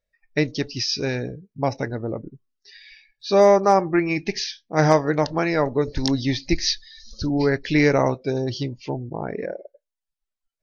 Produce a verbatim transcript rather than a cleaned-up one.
and kept his uh, Mustang available. So now I'm bringing Tix. I have enough money. I'm going to use Tix to uh, clear out uh, him from my uh,